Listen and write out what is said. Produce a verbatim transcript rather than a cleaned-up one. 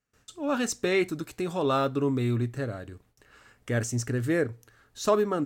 ou a respeito do que tem rolado no meio literário. Quer se inscrever? Só me mandar